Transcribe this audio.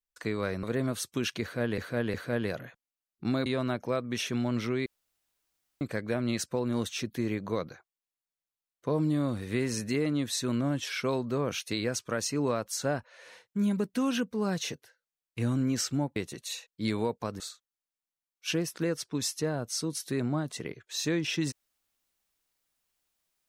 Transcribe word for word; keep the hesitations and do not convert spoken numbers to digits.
войны, во время вспышки холе-холе-холеры. Мы ее на кладбище Монжуи, когда мне исполнилось четыре года. Помню, весь день и всю ночь шел дождь, и я спросил у отца, «Небо тоже плачет?» И он не смог ответить, его подвез. Шесть лет спустя отсутствие матери все еще